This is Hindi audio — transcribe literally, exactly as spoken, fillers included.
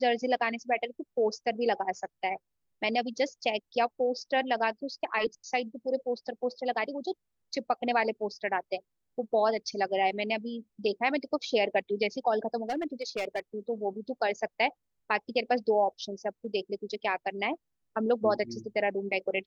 जर्सी लगाने से बेटर है पोस्टर भी लगा सकता है। मैंने अभी जस्ट चेक किया, पोस्टर लगा के उसके आइट साइड भी पूरे पोस्टर पोस्टर लगा दी, वो जो चिपकने वाले पोस्टर आते हैं वो बहुत अच्छे लग रहा है। मैंने अभी देखा है, मैं तेरे को शेयर करती हूँ, जैसे कॉल खत्म होगा मैं तुझे शेयर करती हूँ, तो वो भी तू कर सकता है। बाकी तेरे पास दो ऑप्शन है, अब तू देख ले तुझे क्या करना है। हम लोग बहुत अच्छे से तेरा रूम डेकोरेट